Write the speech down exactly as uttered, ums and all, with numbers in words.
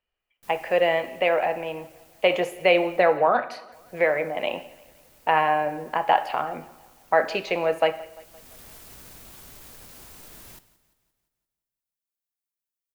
I couldn't, there, I mean, they just, they, there weren't very many um, at that time. Art teaching was like